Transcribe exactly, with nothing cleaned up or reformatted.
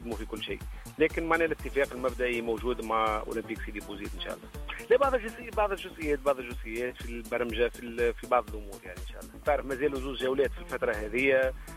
مو في كل شيء، لكن معنا الاتفاق المبدئي موجود مع اولمبيك سيدي بوزيد ان شاء الله. لا بعض الجزئيات بعض الجزئيات بعض الجزئيات في البرمجه في في بعض الامور يعني ان شاء الله. تعرف مازالوا زوج جولات في الفتره هذه،